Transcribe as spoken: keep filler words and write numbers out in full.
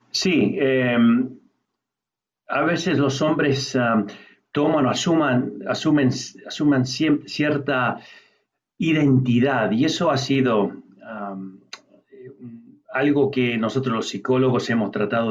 Sí, eh, a veces los hombres um, toman o asuman, asumen, asumen cierta identidad y eso ha sido um, algo que nosotros los psicólogos hemos tratado